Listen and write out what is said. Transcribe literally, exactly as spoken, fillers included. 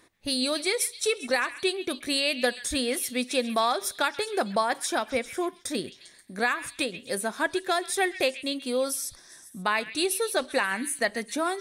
He uses chip grafting to create the trees, which involves cutting the buds of a fruit tree. Grafting is a horticultural technique used by tissues of plants that are joined